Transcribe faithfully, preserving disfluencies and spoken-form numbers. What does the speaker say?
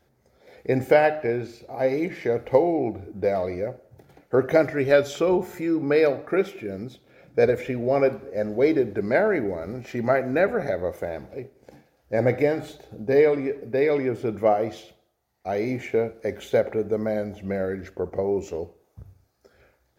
In fact, as Aisha told Dahlia, her country had so few male Christians that if she wanted and waited to marry one, she might never have a family. And against Dahlia, Dahlia's advice, Aisha accepted the man's marriage proposal.